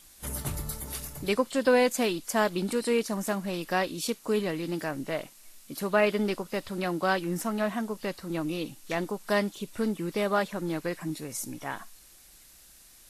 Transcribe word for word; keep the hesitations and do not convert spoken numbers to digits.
미국 주도의 제이 차 민주주의 정상회의가 이십구 일 열리는 가운데 조 바이든 미국 대통령과 윤석열 한국 대통령이 양국 간 깊은 유대와 협력을 강조했습니다.